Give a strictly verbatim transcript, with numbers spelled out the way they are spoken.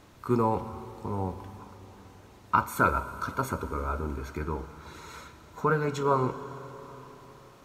具のこの厚さが硬さとかがあるんですけど、これが一番